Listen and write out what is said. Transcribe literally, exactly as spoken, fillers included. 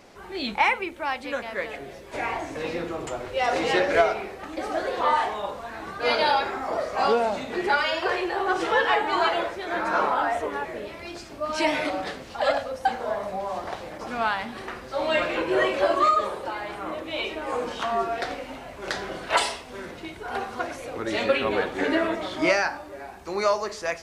Every project I've done. Yeah, we zip it up. It's really hot. Yeah, I know. Oh, I'm dying. I know. But I really don't feel like I'm so happy. I want to go see the So do I. Oh my god, he like comes inside. Big. What do you comment here? Yeah. Don't we all look sexy?